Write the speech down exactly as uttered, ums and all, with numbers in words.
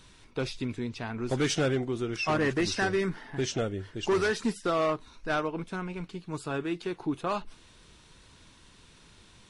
داشتیم تو این چند روز. خب بشنویم گزارش. آره بشنویم. بشنویم. گزارش نیست، در واقع میتونم بگم که یک مصاحبه‌ای که کوتاه